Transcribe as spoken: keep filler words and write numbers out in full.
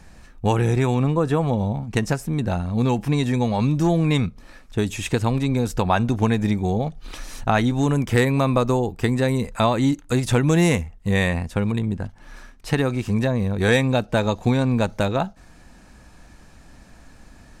월요일이 오는 거죠, 뭐. 괜찮습니다. 오늘 오프닝의 주인공 엄두홍님, 저희 주식회사 홍진경에서 더 만두 보내드리고, 아, 이분은 계획만 봐도 굉장히, 어, 이, 이 젊은이, 예, 젊은이입니다. 체력이 굉장해요. 여행 갔다가, 공연 갔다가,